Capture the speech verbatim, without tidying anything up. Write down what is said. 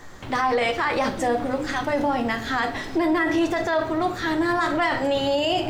ได้เลยค่ะอยากเจอคุณลูกค้าบ่อยๆนะคะนานๆทีจะเจอคุณลูกค้าน่ารักแบบนี้